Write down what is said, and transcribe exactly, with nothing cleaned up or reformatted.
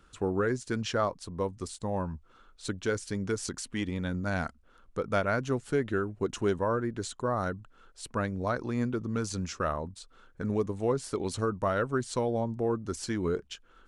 were raised in shouts above the storm, suggesting this expedient and that, but that agile figure, which we have already described, sprang lightly into the mizzen shrouds, and with a voice that was heard by every soul on board the Sea Witch,